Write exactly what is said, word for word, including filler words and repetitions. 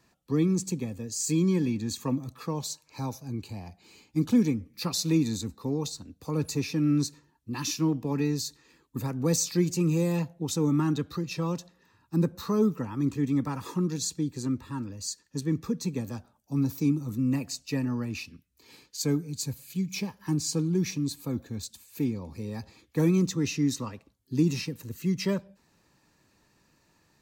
brings together senior leaders from across health and care, including trust leaders, of course, and politicians, national bodies. We've had Wes Streeting here, also Amanda Pritchard, and the programme, including about one hundred speakers and panellists, has been put together on the theme of next generation. So it's a future and solutions-focused feel here, going into issues like leadership for the future,